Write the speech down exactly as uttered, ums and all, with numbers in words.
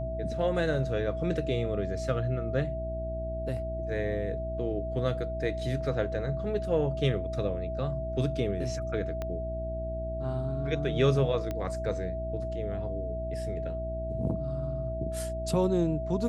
처음에는 저희가 컴퓨터 게임으로 이제 시작을 했는데 네. 이제 또 고등학교 때 기숙사 살 때는 컴퓨터 게임을 못 하다 보니까 보드 게임을 네. 이제 시작하게 됐고 아... 그게 또 이어져 가지고 아직까지 보드 게임을 하고 있습니다. 아... 저는 보드